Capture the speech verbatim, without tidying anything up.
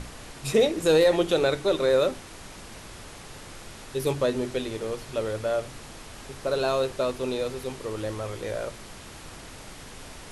Sí, se veía mucho narco alrededor. Es un país muy peligroso, la verdad. Estar al lado de Estados Unidos es un problema en realidad.